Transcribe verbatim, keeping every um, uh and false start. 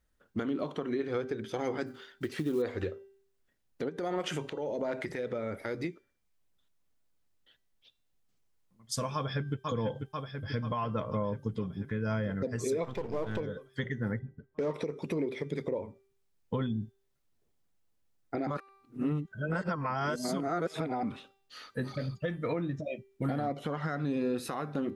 بميل اكتر ليه الهوايات اللي بصراحه الواحد بتفيد الواحد يعني. طب انت بقى مالكش في القراءه بقى، الكتابه، الحاجات دي؟ بصراحة بحب القراءة، بحب أقعد أقرأ كتب وكده، يعني طب بحس ايه اكتر بقى اكتر آه، فكرة إنك ايه اكتر الكتب اللي بتحب تقراها؟ تقول لي. انا مم. أنا مع السوق. انا انا بسمع عنك. أنت بتحب، قول لي طيب، قول انا لي. بصراحه يعني ساعات